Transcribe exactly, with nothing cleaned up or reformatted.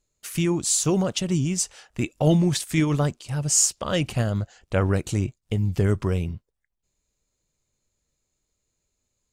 feel so much at ease, they almost feel like you have a spy cam directly in their brain.